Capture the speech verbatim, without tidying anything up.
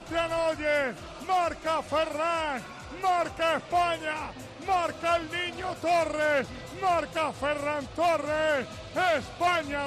Oye, marca Ferran, marca España, marca el Niño Torres, marca Ferran Torres, España.